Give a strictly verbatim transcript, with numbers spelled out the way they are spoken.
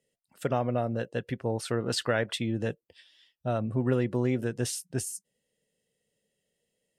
phenomenon that that people sort of ascribe to you, that um, who really believe that this this